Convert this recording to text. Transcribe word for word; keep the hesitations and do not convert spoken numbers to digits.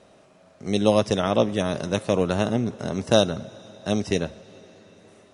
من لغة العرب ذكروا لها أمثالا أمثلة